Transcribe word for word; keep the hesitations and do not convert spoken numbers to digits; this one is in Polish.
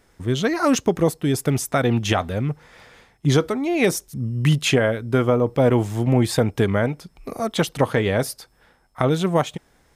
Mówię, że ja już po prostu jestem starym dziadem i że to nie jest bicie deweloperów w mój sentyment, no, chociaż trochę jest, ale że właśnie